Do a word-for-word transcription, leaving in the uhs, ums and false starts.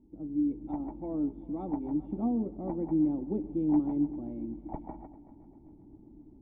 of the uh, horror survival game should all already know what game I am playing.